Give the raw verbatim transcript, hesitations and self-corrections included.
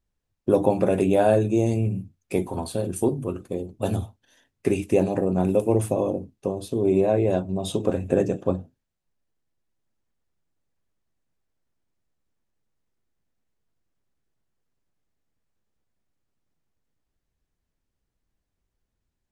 Lo compraría alguien que conoce el fútbol, que, bueno, Cristiano Ronaldo, por favor, toda su vida y es una superestrella, pues.